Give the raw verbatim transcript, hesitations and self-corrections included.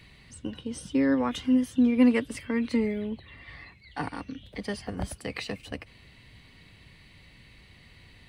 Just in case you're watching this and you're gonna get this card too. Um, it does have the stick shift like